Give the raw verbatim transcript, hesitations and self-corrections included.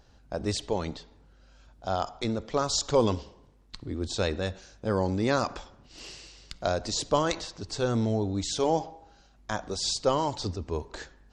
at this point. Uh, in the plus column, we would say they're, they're on the up. Uh, despite the turmoil we saw at the start of the book,